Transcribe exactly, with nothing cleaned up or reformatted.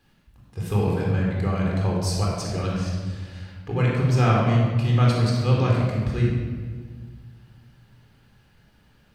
The thought of it made me go out in a cold sweat, to be honest. But when it comes out, I mean, can you imagine what it's going to look like? A complete